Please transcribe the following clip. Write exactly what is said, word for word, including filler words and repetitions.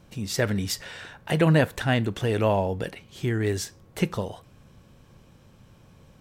nineteen seventies. I don't have time to play it all, but here is Tickle.